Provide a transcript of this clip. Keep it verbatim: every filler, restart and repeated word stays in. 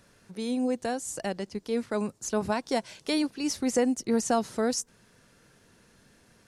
being with us, uh, that you came from Slovakia. Can you please present yourself first?